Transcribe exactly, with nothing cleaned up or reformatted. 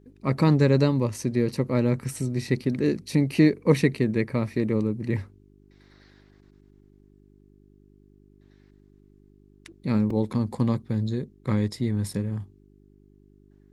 Akan dereden bahsediyor çok alakasız bir şekilde. Çünkü o şekilde kafiyeli olabiliyor. Yani Volkan Konak bence gayet iyi mesela.